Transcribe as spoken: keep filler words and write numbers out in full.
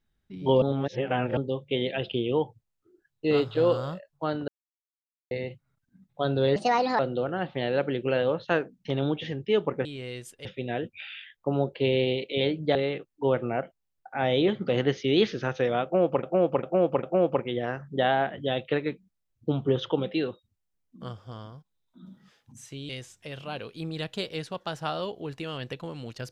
Sí. un mes grande que, al que llegó. Y de hecho, Ajá. cuando, cuando él se va y los abandona al final de la película de Osa, tiene mucho sentido porque Y es, al final, como que él ya debe gobernar a ellos, entonces decidirse, o sea, se va como por, como por, como por, como porque ya, ya, ya cree que cumplió su cometido. ajá. Sí, es, es raro. Y mira que eso ha pasado últimamente como en muchas